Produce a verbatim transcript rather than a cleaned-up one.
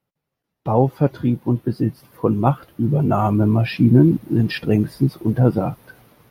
Bau, Vertrieb und Besitz von Machtübernahmemaschinen sind strengstens untersagt.